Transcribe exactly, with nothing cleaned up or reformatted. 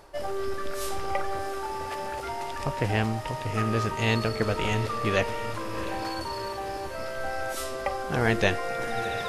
Talk to him, talk to him. There's an end. Don't care about the end. You there. Alright then.